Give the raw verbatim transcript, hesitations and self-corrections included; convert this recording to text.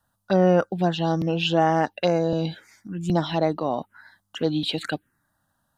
Yy, uważam, że yy, rodzina Harry'ego, czyli ciotka